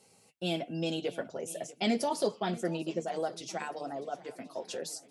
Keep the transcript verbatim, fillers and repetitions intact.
in many different places. And it's also fun for me because I love to travel and I love different cultures.